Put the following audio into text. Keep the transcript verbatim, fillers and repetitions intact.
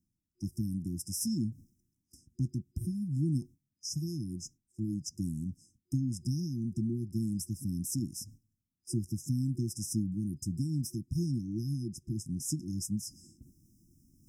the fan base to see. But the per-unit charge for each game goes down the more games the fan sees. So if the fan goes to see one or two games, they're paying a large personal seat license